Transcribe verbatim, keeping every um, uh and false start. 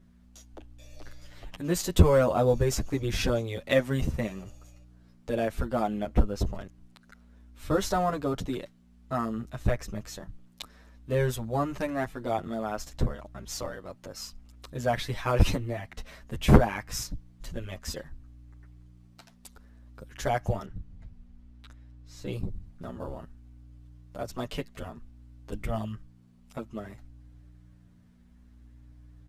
In this tutorial, I will basically be showing you everything that I've forgotten up to this point. First, I want to go to the um, effects mixer. There's one thing I forgot in my last tutorial. I'm sorry about this. Is actually how to connect the tracks to the mixer. Go to track one. See, number one. That's my kick drum, the drum of my